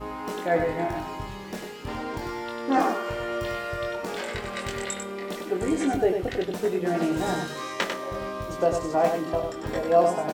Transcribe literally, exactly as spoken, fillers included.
Gardenia. Now, the reason that they put the depleted uranium in, as best as I can tell, everybody else has,